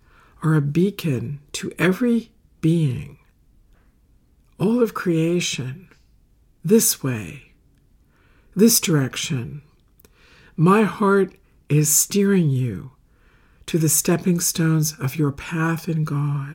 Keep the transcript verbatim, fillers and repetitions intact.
are a beacon to every being, all of creation, this way, this direction. My heart is steering you to the stepping stones of your path in God.